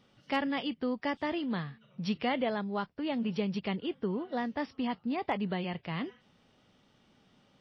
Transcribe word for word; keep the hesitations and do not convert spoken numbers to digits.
Karena itu kata Rima, jika dalam waktu yang dijanjikan itu lantas pihaknya tak dibayarkan,